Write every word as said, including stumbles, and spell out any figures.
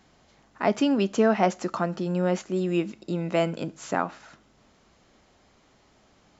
I think retail has to continuously reinvent itself